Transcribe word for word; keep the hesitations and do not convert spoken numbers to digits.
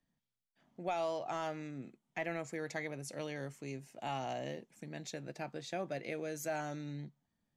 Well, um, I don't know if we were talking about this earlier, if we've uh, if we mentioned at the top of the show, but it was um,